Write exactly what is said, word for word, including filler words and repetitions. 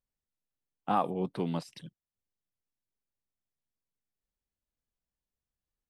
हाँ वो तो मस्त है।